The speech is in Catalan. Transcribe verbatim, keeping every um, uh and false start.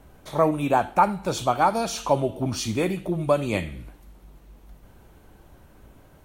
Es reunirà tantes vegades com ho consideri convenient.